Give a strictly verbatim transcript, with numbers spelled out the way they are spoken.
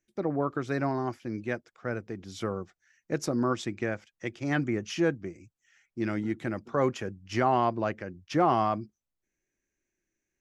Hospital workers, they don't often get the credit they deserve. It's a mercy gift. It can be, it should be. You know, you can approach a job like a job